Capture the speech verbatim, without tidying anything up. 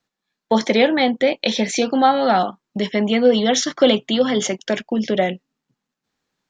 Posteriormente ejerció como abogado, defendiendo diversos colectivos del sector cultural.